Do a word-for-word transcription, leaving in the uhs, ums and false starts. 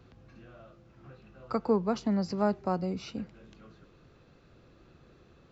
какую башню называют падающей